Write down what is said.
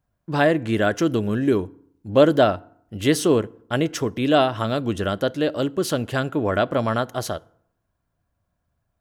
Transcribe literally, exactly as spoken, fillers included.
भायर गिराच्यो दोंगुल्ल्यो, बरदा, जेसोर आनी छोटिला हांगा गुजरातांतले अल्पसंख्यांक व्हडा प्रमाणांत आसात.